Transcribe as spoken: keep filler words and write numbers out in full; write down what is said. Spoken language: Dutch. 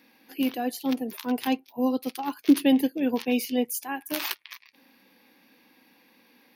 België, Duitsland en Frankrijk behoren tot de achtentwintig Europese lidstaten.